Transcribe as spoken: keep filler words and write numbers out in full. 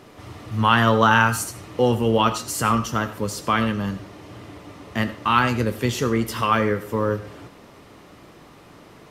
my last Overwatch soundtrack for Spider-Man, and I get officially retired for